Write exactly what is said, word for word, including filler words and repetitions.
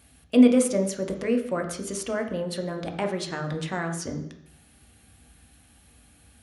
In the distance were the three forts whose historic names were known to every child in Charleston.